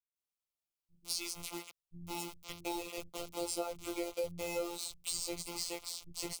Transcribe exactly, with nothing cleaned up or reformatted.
Season three. Together, sixty-six, sixty